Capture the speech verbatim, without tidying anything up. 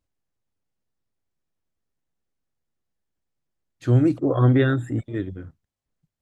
Çoğunlukla o ambiyansı iyi veriyor.